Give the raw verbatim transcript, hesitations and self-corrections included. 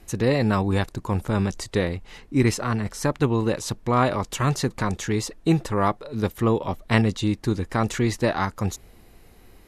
today, and now we have to confirm it today. It is unacceptable that supply or transit countries interrupt the flow of energy to the countries that are concerned.